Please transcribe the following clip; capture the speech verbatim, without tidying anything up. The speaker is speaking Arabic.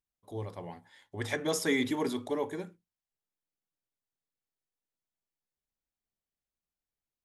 كوره طبعا. وبتحب اصلا يوتيوبرز الكوره وكده؟